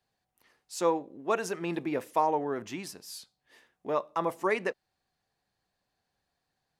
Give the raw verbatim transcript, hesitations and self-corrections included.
So what does it mean to be a follower of Jesus? Well, I'm afraid that